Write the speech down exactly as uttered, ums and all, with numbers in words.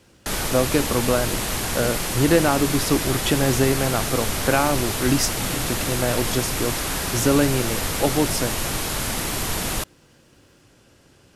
Velké problémy. Hnědé nádoby jsou určené zejména pro trávu, listí, řekněme odřezky od zeleniny, ovoce.